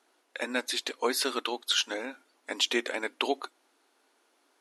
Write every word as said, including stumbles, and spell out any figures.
Ändert sich der äußere Druck zu schnell, entsteht eine Druck